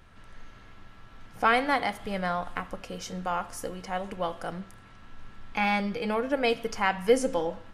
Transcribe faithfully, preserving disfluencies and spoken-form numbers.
Find that F B M L application box that we titled Welcome, and in order to make the tab visible,